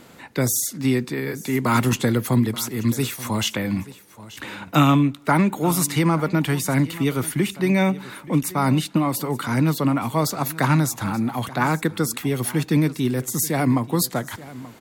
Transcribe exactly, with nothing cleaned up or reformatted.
dass die, die, die Beratungsstelle vom L I B S eben sich vorstellen. Ähm, dann großes Thema wird natürlich sein queere Flüchtlinge, und zwar nicht nur aus der Ukraine, sondern auch aus Afghanistan. Auch da gibt es queere Flüchtlinge, die letztes Jahr im August, da